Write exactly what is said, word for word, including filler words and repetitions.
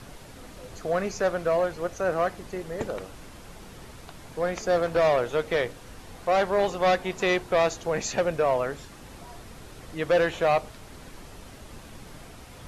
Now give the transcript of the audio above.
twenty-seven dollars. What's that hockey tape made out of? twenty-seven dollars. Okay. Five rolls of hockey tape cost twenty-seven dollars. You better shop.